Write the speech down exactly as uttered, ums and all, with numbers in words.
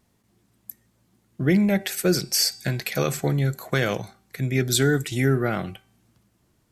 Ring-necked pheasants and California quail can be observed year-round.